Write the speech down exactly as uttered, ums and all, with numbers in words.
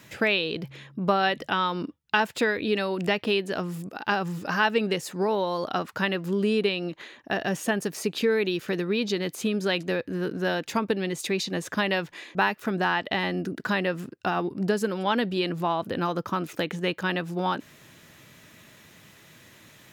trade. But um, after, you know, decades of of having this role of kind of leading a, a sense of security for the region, it seems like the, the, the Trump administration has kind of backed from that and kind of uh, doesn't want to be involved in all the conflicts. They kind of want